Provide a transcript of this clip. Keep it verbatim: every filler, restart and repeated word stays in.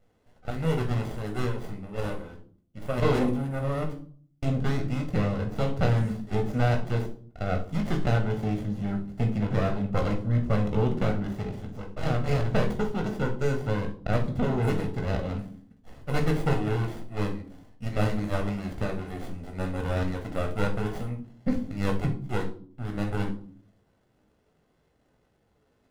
I know they're going to say this and whatever. You find oh, doing that a lot? In great detail, and sometimes it's not just uh, future conversations you're thinking of having, but like replaying old conversations. Like, oh man, if I just would have said this, or I can totally relate to that one. I think it's so worse when you might be having these conversations and then later on you have to talk to that person, and you have to like remember